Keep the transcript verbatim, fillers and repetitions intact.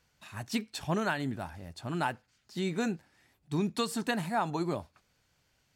아직 저는 아닙니다. 예, 저는 아직은 눈 떴을 땐 해가 안 보이고요.